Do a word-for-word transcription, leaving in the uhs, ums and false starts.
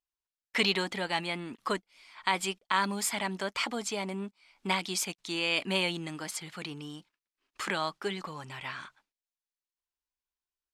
그리로 들어가면 곧 아직 아무 사람도 타보지 않은 나귀 새끼에 매여 있는 것을 보리니 풀어 끌고 오너라.